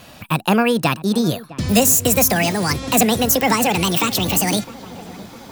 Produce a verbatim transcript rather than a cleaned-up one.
at emory dot e d u. This is the story of the one. As a maintenance supervisor at a manufacturing facility,